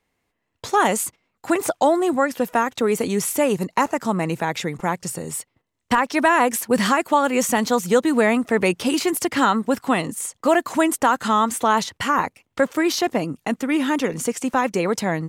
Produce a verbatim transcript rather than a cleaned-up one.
Plus, Quince only works with factories that use safe and ethical manufacturing practices. Pack your bags with high-quality essentials you'll be wearing for vacations to come with Quince. Go to quince.com slash pack for free shipping and three sixty-five day returns.